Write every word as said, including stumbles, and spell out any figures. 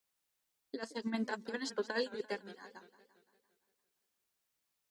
La segmentación es total y determinada.